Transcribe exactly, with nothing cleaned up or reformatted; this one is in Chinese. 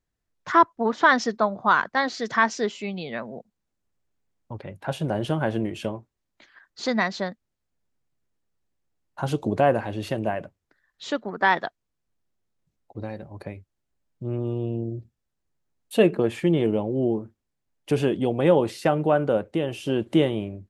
它不算是动画，但是它是虚拟人物，？OK，他是男生还是女生？是男生，他是古代的还是现代的？是古代的。古代的，OK。嗯，这个虚拟人物就是有没有相关的电视、电影